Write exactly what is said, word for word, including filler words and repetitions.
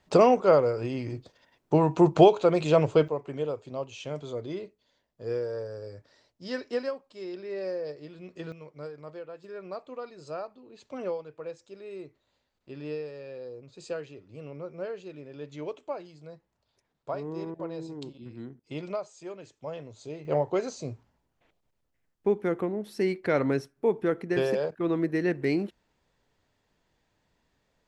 Então, cara, e por, por pouco também que já não foi para a primeira final de Champions ali. é, E ele, ele é o quê? Ele é. Ele, ele, não- na, na verdade, ele é naturalizado espanhol, né? Parece que ele, ele é. Não sei se é argelino, não não é argelino, ele é de outro país, né? O pai dele parece Hum, que. uhum. Ele nasceu na Espanha, não sei. É uma coisa assim. Pô, pior que eu não sei, cara, mas, pô, pior que deve ser, É. porque o nome dele é bem.